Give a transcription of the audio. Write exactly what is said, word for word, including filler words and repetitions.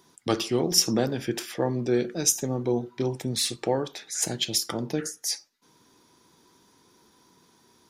But you also benefit from the estimable built-in support such as contexts.